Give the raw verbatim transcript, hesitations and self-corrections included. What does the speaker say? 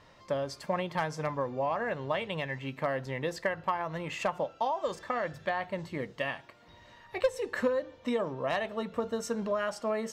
does twenty times the number of water and lightning energy cards in your discard pile, and then you shuffle all those cards back into your deck. I guess you could theoretically put this in Blastoise,